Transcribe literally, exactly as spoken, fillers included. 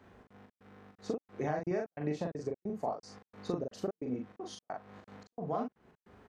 So here condition is getting false. So that's why we need to start. So once